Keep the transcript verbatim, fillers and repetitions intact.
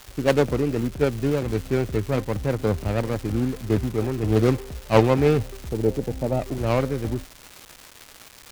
investigado por un delito de agresión sexual, por certo, a Garda Civil de Tito Mondoñedo a un home sobre o que pesaba unha orde de búsqueda